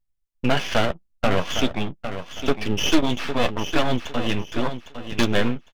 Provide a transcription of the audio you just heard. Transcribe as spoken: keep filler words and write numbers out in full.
Massa, alors second, donc une seconde fois au quarante-troisième tour, de même,